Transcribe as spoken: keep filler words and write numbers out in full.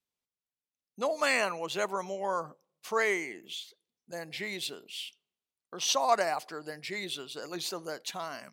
No man was ever more praised than Jesus, or sought after than Jesus, at least of that time.